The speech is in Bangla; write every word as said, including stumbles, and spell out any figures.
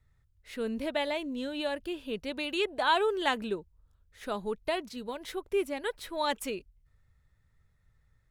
সন্ধেবেলায় নিউ ইয়র্কে হেঁটে বেড়িয়ে দারুণ লাগল। শহরটার জীবনশক্তি যেন ছোঁয়াচে!